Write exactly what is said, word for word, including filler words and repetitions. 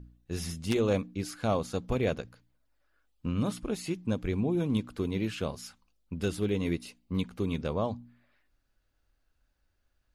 «Сделаем из хаоса порядок». Но спросить напрямую никто не решался. Дозволения ведь никто не давал.